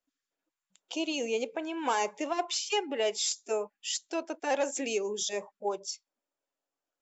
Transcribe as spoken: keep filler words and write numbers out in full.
Кирилл, я не понимаю, ты вообще, блядь, что? Что-то-то разлил уже хоть.